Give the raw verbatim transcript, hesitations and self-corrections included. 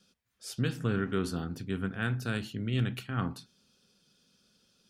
Smith later goes on to give an anti-Humean account.